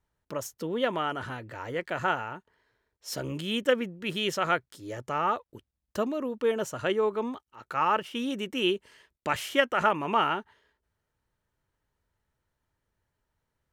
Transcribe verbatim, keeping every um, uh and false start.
प्रस्तूयमानः गायकः सङ्गीतविद्भिः सह कियता उत्तमरूपेण सहयोगम् अकार्षीदिति पश्यतः मम